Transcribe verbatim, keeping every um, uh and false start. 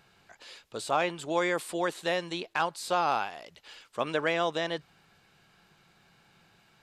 Poseidon's Warrior fourth, then the outside. From the rail, then it